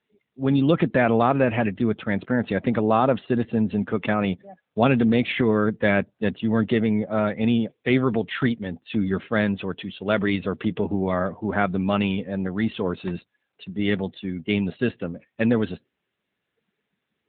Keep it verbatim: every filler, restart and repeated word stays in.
when you look at that, a lot of that had to do with transparency. I think a lot of citizens in Cook County wanted to make sure that, that you weren't giving uh, any favorable treatment to your friends or to celebrities or people who are who have the money and the resources to be able to game the system. And there was a